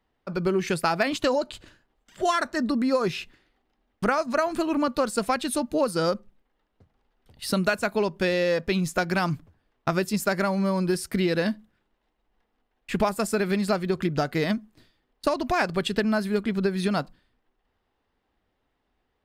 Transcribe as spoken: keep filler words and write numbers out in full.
bebelușul ăsta. Avea niște ochi foarte dubioși. Vreau, vreau în felul următor, să faceți o poză și să-mi dați acolo pe, pe Instagram. Aveți Instagramul meu în descriere. Și pe asta să reveniți la videoclip dacă e. Sau după aia, după ce terminați videoclipul de vizionat.